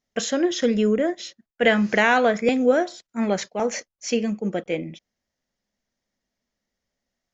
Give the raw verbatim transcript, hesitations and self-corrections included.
Les persones són lliures per a emprar les llengües en les quals siguen competents.